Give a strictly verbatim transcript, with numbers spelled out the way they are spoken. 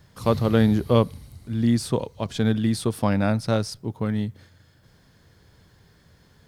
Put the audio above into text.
خواد حالا اینجا لیس و آپشن لیس و فایننس هست بکنی.